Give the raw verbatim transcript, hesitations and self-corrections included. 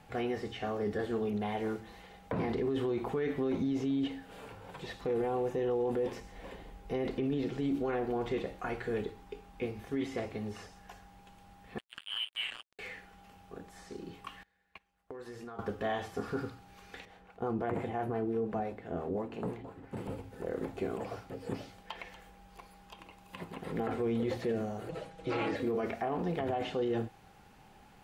Playing as a child, it doesn't really matter. And it was really quick, really easy. Just play around with it a little bit. And immediately when I wanted, I could, in three seconds. Let's see. Of course, it's not the best. um, but I could have my wheel bike uh, working. There we go. I'm not really used to uh, using this wheel bike. I don't think I've actually... Uh,